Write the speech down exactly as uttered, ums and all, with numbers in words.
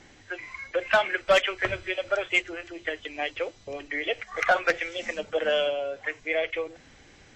በጣም ልባቸው ተነግቶ የነበረው ሴት እህቶቻችን ናቸው ወንዱ ይልቅ በጣም በስሜት ነበር ተግቢራቸው